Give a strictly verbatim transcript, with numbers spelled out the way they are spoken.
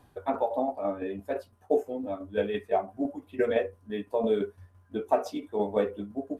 importante, hein, une fatigue profonde. Hein. Vous allez faire beaucoup de kilomètres, les temps de, de pratique vont être beaucoup